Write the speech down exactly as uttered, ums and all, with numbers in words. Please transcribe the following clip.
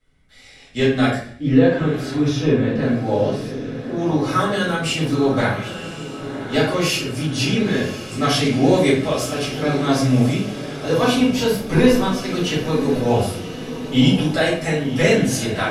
Jednak ilekroć słyszymy ten głos, uruchamia nam się wyobraźnia. Jakoś widzimy w naszej głowie postać, która do nas mówi, ale właśnie przez pryzmat tego ciepłego głosu. I tutaj tendencje, tak?